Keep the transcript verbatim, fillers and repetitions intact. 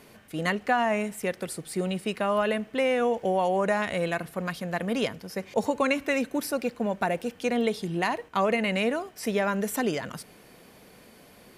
fin al C A E, ¿cierto?, el subsidio unificado al empleo o ahora eh, la reforma a Gendarmería. Entonces, ojo con este discurso que es como, ¿para qué quieren legislar ahora en enero si ya van de salida? ¿No?